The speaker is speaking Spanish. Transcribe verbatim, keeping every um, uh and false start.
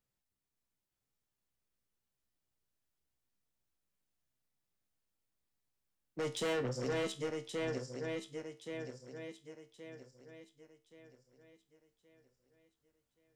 De chévere, de chévere, de chévere, de chévere, de chévere, de chévere, de chévere, de chévere, de chévere, de chévere.